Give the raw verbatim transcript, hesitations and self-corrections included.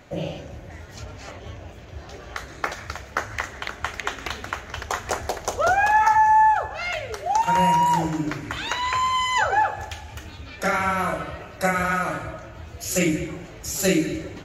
คะแนนคือเก้า เก้า สิบ สิบ